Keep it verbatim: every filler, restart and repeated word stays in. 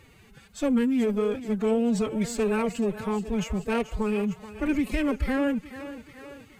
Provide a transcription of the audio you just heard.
So many of the, the goals that we set out to accomplish with that plan, but it became apparent